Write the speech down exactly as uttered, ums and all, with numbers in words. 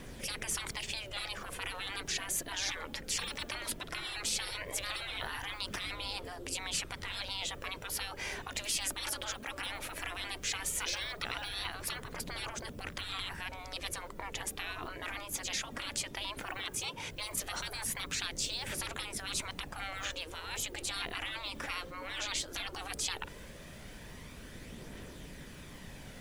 Kwiaty są w tej chwili dla nich oferowane przez rząd. Trzy lata temu spotkałem się z wieloma rolnikami, gdzie mi się pytali, że pani poseł, oczywiście jest bardzo dużo programów oferowanych przez rząd, ale są po prostu na różnych portalach, nie wiedzą często rolnicy, gdzie szukać tej informacji, więc wychodząc naprzeciw, zorganizowaliśmy taką możliwość, gdzie rolnik może zalogować się